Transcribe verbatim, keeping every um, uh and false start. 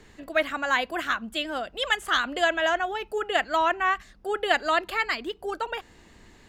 กูไปทำอะไรกูถามจริงเหอะนี่มันสามเดือนมาแล้วนะเว้ยกูเดือดร้อนนะกูเดือดร้อนแค่ไหนที่กูต้องไป